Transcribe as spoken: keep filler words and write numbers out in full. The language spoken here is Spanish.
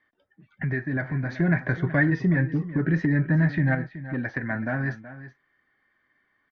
Desde la fundación hasta su fallecimiento fue presidente nacional de las Hermandades